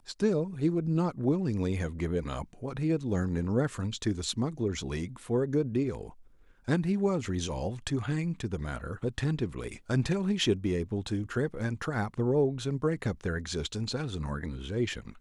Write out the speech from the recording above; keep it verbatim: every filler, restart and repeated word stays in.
Still, he would not willingly have given up what he had learned in reference to the Smugglers' League for a good deal, and he was resolved to hang to the matter attentively until he should be able to trip and trap the rogues and break up their existence as an organization.